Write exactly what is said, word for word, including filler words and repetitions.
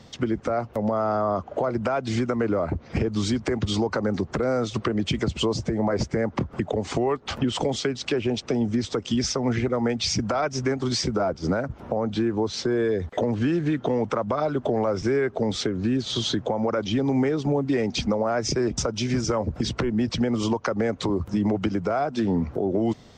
possibilitar uma qualidade de vida melhor, reduzir o tempo de deslocamento do trânsito, permitir que as pessoas tenham mais tempo e conforto. E os conceitos que a gente tem visto aqui são geralmente cidades dentro de cidades, né? Onde você convive com o trabalho, com o lazer, com os serviços e com a moradia no mesmo ambiente. Não há essa divisão. Isso permite menos deslocamento e mobilidade ou